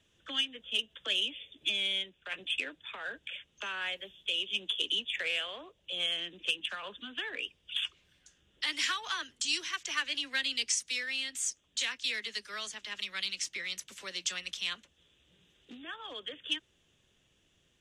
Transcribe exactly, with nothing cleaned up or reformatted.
going to take place in Frontier Park by the Stage and Katy Trail in Saint Charles, Missouri. And how, um, do you have to have any running experience, Jackie, or do the girls have to have any running experience before they join the camp? No, this camp